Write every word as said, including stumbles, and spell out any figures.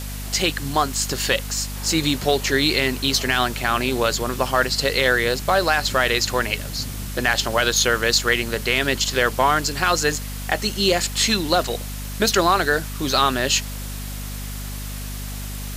take months to fix. C V Poultry in eastern Allen County was one of the hardest hit areas by last Friday's tornadoes. The National Weather Service rating the damage to their barns and houses at the E F two level. Mister Loniger, who's Amish,